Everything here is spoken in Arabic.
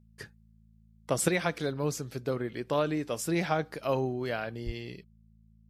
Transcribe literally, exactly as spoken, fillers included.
تصريحك للموسم في الدوري الإيطالي، تصريحك أو يعني